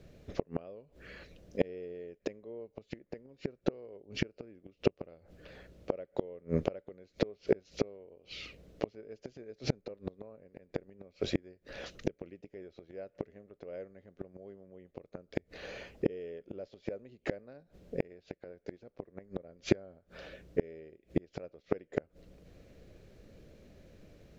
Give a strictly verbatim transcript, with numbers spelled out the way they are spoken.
informado. Eh, tengo pues, tengo un cierto un cierto disgusto para para con para con estos estos pues este, estos entornos, ¿no? En, en términos así de, de política y de sociedad. Por ejemplo, te voy a dar un ejemplo muy muy muy importante. Eh, la sociedad mexicana eh, se caracteriza por una ignorancia eh, estratosférica.